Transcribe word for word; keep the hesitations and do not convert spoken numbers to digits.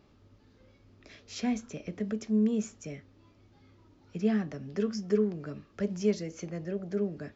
Счастье — это быть вместе, рядом, друг с другом, поддерживать всегда друг друга.